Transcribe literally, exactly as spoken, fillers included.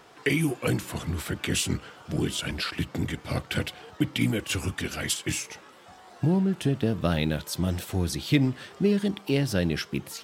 Ejo einfach nur vergessen, wo er seinen Schlitten geparkt hat, mit dem er zurückgereist ist, murmelte der Weihnachtsmann vor sich hin, während er seine Spezial